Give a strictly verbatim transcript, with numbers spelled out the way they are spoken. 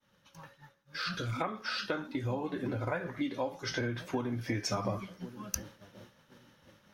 Stramm stand die Horde in Reih und Glied aufgestellt vor dem Befehlshaber.